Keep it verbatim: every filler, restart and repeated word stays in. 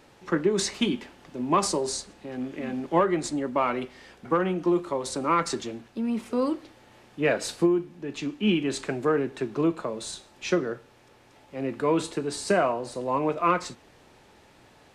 produce heat, the muscles and, and organs in your body burning glucose and oxygen. You mean food? Yes, food that you eat is converted to glucose, sugar, and it goes to the cells along with oxygen.